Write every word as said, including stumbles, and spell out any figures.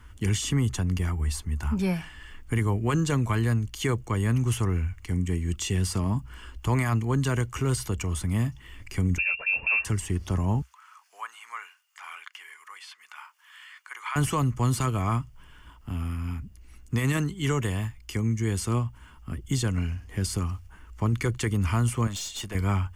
열심히 전개하고 있습니다. 예. 그리고 원전 관련 기업과 연구소를 경주에 유치해서 동해안 원자력 클러스터 조성에 경주에 설 수 있도록 온 힘을 다할 계획으로 있습니다. 그리고 한수원 본사가 어, 내년 일월에 경주에서 어, 이전을 해서 본격적인 한수원 시대가